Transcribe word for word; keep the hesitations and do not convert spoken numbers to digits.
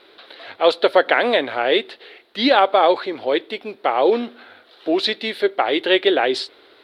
aus der Vergangenheit, die aber auch im heutigen Bauen positive Beiträge leisten.